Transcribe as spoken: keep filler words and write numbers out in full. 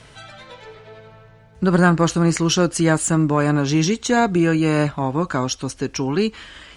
Dobar dan, poštovani slušalci, ja sam Bojana Žižića. Bio je ovo, kao što ste čuli,